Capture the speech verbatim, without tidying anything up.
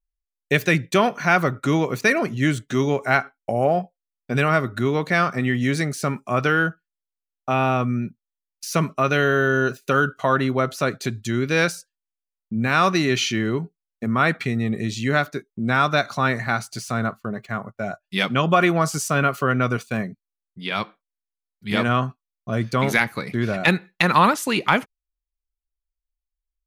if they don't have a Google, if they don't use Google at all, and they don't have a Google account, and you're using some other, um, some other third-party website to do this, now the issue, in my opinion, is you have to, now that client has to sign up for an account with that. Yep. Nobody wants to sign up for another thing. Yep. Yep. You know, like don't exactly do that. And and honestly, I've